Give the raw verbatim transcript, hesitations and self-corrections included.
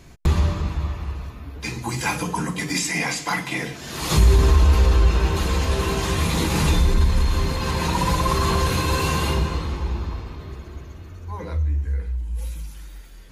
Ten cuidado con lo que deseas, Parker.